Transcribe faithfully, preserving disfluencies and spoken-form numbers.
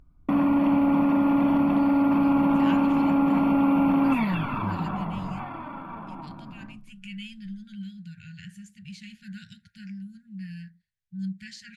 منتشر